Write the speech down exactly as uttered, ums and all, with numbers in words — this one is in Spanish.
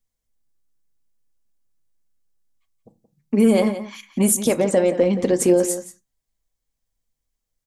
Ni siquiera pensamientos intrusivos.